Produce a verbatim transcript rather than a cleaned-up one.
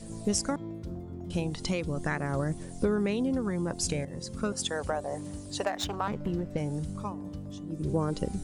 Miss Garland came to table at that hour, but remained in a room upstairs, close to her brother, so that she might be within call should he be wanted.